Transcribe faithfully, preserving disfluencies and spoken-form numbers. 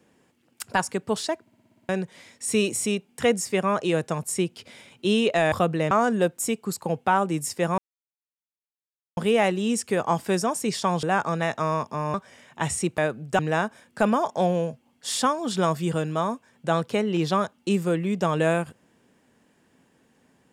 Parce que pour chaque personne, c'est, c'est très différent et authentique. Et euh, problème, l'optique où ce qu'on parle des différents, on réalise qu'en faisant ces changements-là, en, en, en, à ces euh, dames-là, comment on change l'environnement dans lequel les gens évoluent dans leur